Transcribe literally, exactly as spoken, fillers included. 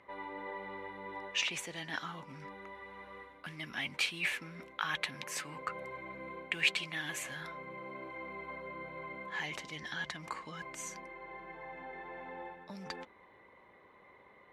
Schließe deine Augen und nimm einen tiefen Atemzug durch die Nase. Halte den Atem kurz und